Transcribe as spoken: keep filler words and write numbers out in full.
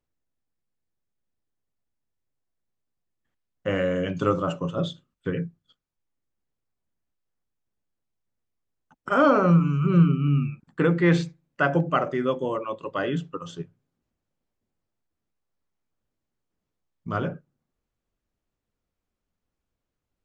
Eh, entre otras cosas, sí. Ah, mm, mm, creo que está compartido con otro país, pero sí. ¿Vale?